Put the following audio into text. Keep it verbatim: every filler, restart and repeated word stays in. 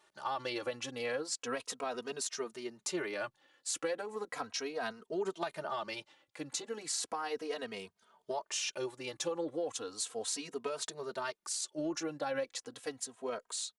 An army of engineers, directed by the Minister of the Interior, spread over the country and, ordered like an army, continually spy the enemy, watch over the internal waters, foresee the bursting of the dikes, order and direct the defensive works.